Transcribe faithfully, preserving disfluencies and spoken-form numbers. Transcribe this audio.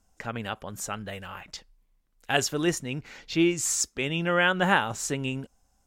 coming up on Sunday night. As for listening, she's spinning around the house singing